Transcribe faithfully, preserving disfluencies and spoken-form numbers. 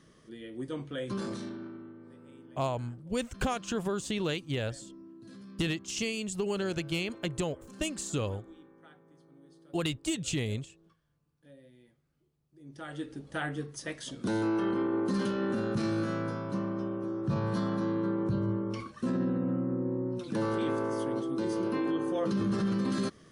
We don't play the A late. Um, with controversy late, yes. Did it change the winner of the game? I don't think so. What it did change. Uh, in target to target sections.